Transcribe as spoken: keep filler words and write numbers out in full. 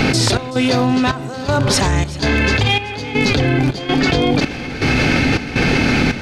sew your mouth up tight.